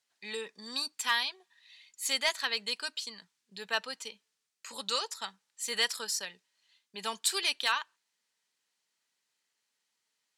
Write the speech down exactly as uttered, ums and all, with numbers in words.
Le me time, c'est d'être avec des copines, de papoter. Pour d'autres, c'est d'être seul. Mais dans tous les cas,